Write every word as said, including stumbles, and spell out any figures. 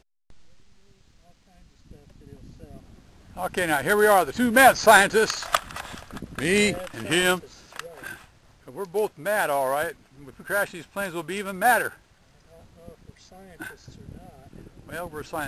Okay, now here we are, the two mad scientists, me and him. We're both mad, all right. If we crash these planes, we'll be even madder. I don't know if we're scientists or not. Well, we're scientists.